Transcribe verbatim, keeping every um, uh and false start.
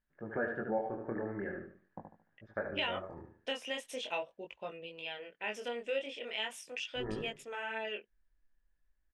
Dann vielleicht eine Woche Kolumbien. Was halten Sie Ja, davon? das lässt sich auch gut kombinieren. Also dann würde ich im ersten Schritt Mhm. jetzt mal